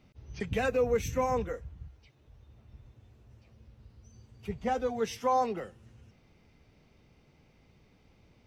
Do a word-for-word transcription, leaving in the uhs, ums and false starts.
Together we're stronger. Together we're stronger.